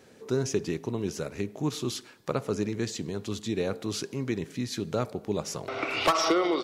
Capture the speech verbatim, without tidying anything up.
importância de economizar recursos para fazer investimentos diretos em benefício da população. Passamos